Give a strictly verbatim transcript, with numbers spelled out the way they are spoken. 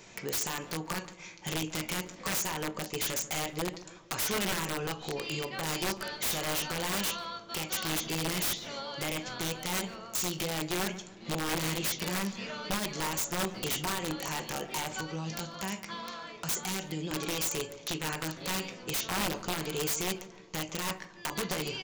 szántókat, réteket, kaszálókat és az erdőt, a Solymáron lakó jobbágyok, Seres Balázs, Kecskés Dénes, Beret Péter, Cígel György, Molnár István, Nagy László és Bálint által elfoglaltatták, az erdő nagy részét kivágatták, és annak nagy részét Petrák a budai